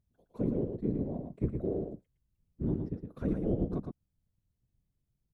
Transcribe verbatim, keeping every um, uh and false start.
北海道っていうのは結構、なんていうんですか、開放価格